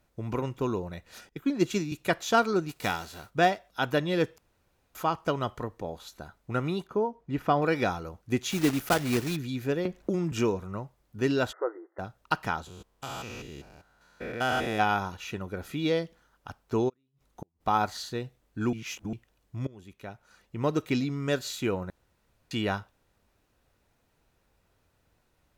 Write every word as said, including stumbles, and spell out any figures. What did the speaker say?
un brontolone, e quindi decide di cacciarlo di casa. Beh, a Daniele fatta una proposta. Un amico gli fa un regalo, decide di fargli rivivere un giorno della sua vita a caso. Ha scenografie, attori, comparse, luci, musica, in modo che l'immersione sia